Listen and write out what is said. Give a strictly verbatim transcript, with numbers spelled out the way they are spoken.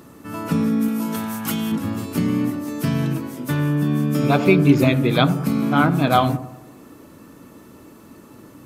graphic design দিলাম, turn around